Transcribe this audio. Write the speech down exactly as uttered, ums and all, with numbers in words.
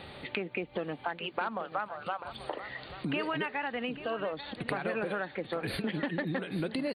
Es que, que esto no está aquí. Vamos, vamos, vamos. Qué buena cara tenéis todos, claro, para hacer las horas que son. No, no, tiene,